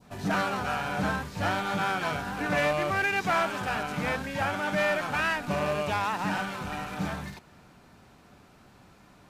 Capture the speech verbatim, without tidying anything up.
Sha-la-la-la, sha-la-la-la. You raise me money to buy the time to get me out of my bed and crying for a job.